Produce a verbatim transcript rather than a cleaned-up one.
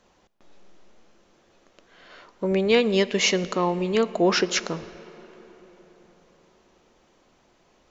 У меня нету щенка, у меня кошечка.